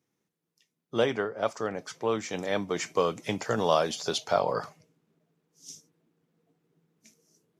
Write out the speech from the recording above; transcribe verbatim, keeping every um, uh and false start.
Later, after an explosion, Ambush Bug internalized this power.